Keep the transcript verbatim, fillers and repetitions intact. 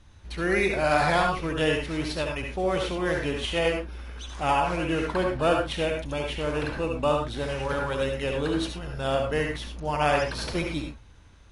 Three uh, hounds were day three seventy-four, so we're in good shape. Uh, I'm going to do a quick bug check to make sure I didn't put bugs anywhere where they can get loose when uh, big one-eyed stinky